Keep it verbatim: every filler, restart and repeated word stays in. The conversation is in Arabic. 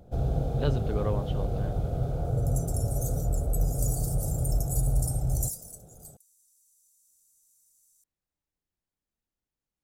لازم تجربها ان شاء الله يعني.